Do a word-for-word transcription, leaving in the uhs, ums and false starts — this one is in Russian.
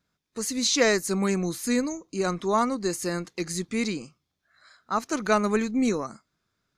Посвящается моему сыну и Антуану де Сент-Экзюпери. Автор Ганова Людмила.